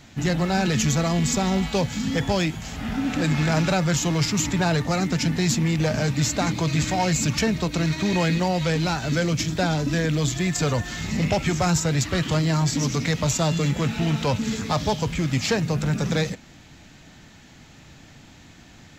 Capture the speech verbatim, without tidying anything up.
Diagonale ci sarà un salto e poi andrà verso lo scius finale, quaranta centesimi il eh, distacco di Foyst, centotrentuno virgola nove la velocità dello svizzero, un po' più bassa rispetto a Jansrud che è passato in quel punto a poco più di centotrentatré